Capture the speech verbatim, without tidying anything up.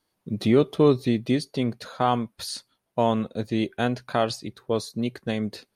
Due to the distinct humps on the endcars it was nicknamed